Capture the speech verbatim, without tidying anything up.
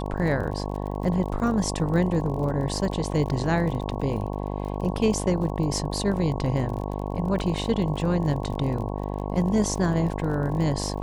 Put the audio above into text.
prayers, and had promised to render the water such as they desired it to be, in case they would be subservient to him in what he should enjoin them to do, and this not after a remiss